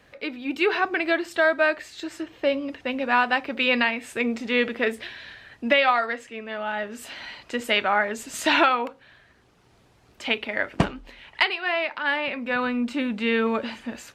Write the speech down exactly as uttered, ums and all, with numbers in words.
If you do happen to go to Starbucks, just a thing to think about. That could be a nice thing to do because they are risking their lives to save ours. So take care of them. Anyway, I am going to do this